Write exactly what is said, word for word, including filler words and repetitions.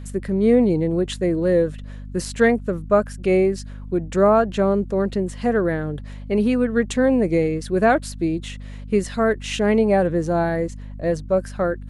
the communion in which they lived. The strength of Buck's gaze would draw John Thornton's head around, and he would return the gaze without speech, his heart shining out of his eyes as Buck's heart